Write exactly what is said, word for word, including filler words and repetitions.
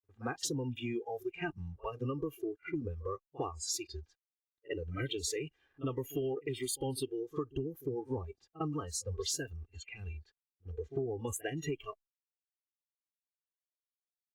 with maximum view of the cabin by the number four crew member whilst seated. In an emergency, number four is responsible for door four right unless number seven is carried. Number four must then take up